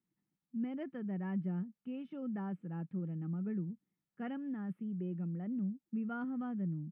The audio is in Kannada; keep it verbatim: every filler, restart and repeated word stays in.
ಮೆರತದ ರಾಜ ಕೇಶೋದಾಸ್ ರಾಥೋರನ ಮಗಳು ಕರಮ್ನಾಸಿ ಬೇಗಂಳನ್ನು ವಿವಾಹವಾದನು.